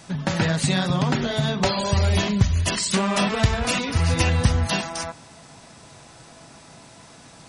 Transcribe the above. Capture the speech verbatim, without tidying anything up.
¿Hacia dónde voy? Strawberry fields.